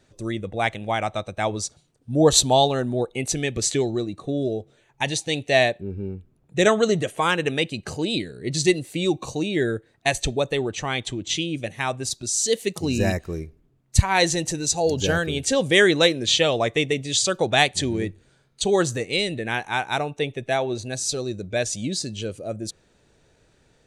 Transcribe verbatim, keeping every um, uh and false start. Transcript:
three, the black and white, I thought that that was more smaller and more intimate, but still really cool. I just think that mm-hmm. they don't really define it and make it clear. It just didn't feel clear as to what they were trying to achieve and how this specifically exactly. ties into this whole exactly. journey until very late in the show. Like they they just circle back to mm-hmm. it towards the end, and I, I I don't think that that was necessarily the best usage of of this.